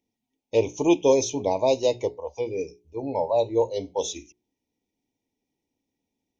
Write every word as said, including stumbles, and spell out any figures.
El fruto es una baya que procede de un ovario en posición.